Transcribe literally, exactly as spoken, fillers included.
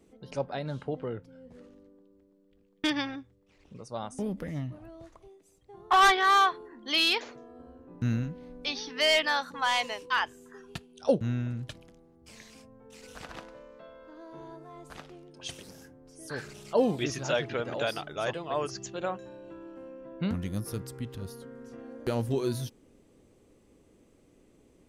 Ich glaube einen Popel. Und das war's. Popel. Oh ja, Leaf. Mhm. Ich will noch meinen an. Oh. Mhm. So. Oh, wie sieht's aktuell mit deiner Leitung aus, Twitter? Hm? Und die ganze Zeit Speedtest. Ja, wo ist es?